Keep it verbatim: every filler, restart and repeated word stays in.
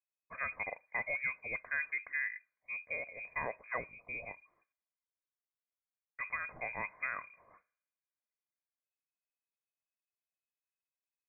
不认可，然后也昨天你去直播红烧小火锅，也非常好吃。